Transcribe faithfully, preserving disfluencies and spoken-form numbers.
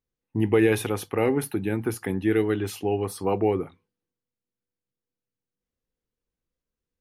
Не боясь расправы, студенты скандировали слово «свобода».